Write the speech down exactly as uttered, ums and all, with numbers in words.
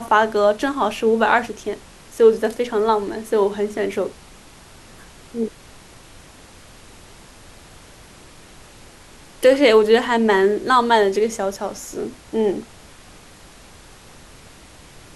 罚格正好是五百二十天，所以我觉得非常浪漫，所以我很喜欢这首歌。嗯，对，是我觉得还蛮浪漫的这个小巧思。嗯。